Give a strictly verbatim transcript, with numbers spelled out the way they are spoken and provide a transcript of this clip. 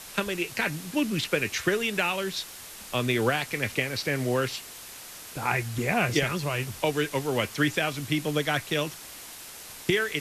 How many? God, would we spend a trillion dollars on the Iraq and Afghanistan wars? I, yeah, it yeah. sounds right. Over, over what, three thousand people that got killed? Here,